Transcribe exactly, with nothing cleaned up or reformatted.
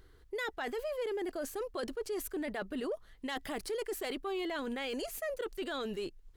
నా పదవీ విరమణ కోసం పొదుపు చేసుకున్న డబ్బులు నా ఖర్చులకు సరిపోయేలా ఉన్నాయని సంతృప్తిగా ఉంది.